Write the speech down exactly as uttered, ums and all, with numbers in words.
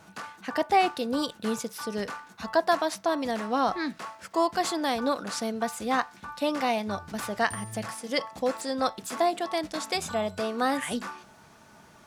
博多駅に隣接する博多バスターミナルは、うん、福岡市内の路線バスや県外へのバスが発着する交通の一大拠点として知られています、はい。